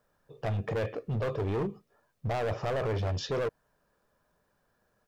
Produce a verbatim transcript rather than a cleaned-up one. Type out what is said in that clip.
Tancred d'Hauteville va agafar la regència del